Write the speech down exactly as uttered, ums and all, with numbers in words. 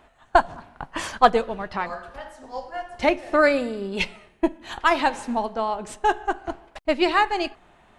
I'll do it one more time. Large pets, small pets? Take three. I have small dogs. If you have any